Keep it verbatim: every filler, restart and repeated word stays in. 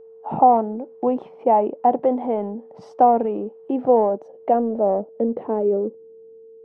hon weithiau erbyn hyn stori i fod ganddo yn cael.